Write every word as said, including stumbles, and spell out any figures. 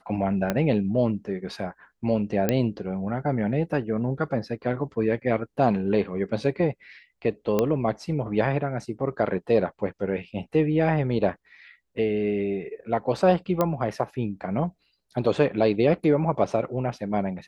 como andar en el monte, o sea, monte adentro, en una camioneta, yo nunca pensé que algo podía quedar tan lejos. Yo pensé que, que todos los máximos viajes eran así por carreteras, pues, pero en este viaje, mira, eh, la cosa es que íbamos a esa finca, ¿no? Entonces, la idea es que íbamos a pasar una semana en esa